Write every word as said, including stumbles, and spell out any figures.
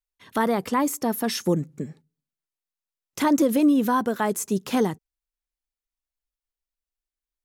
war der Kleister verschwunden. Tante Winnie war bereits die Keller